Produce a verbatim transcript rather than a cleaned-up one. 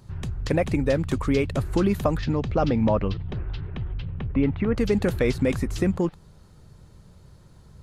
connecting them to create a fully functional plumbing model. The intuitive interface makes it simple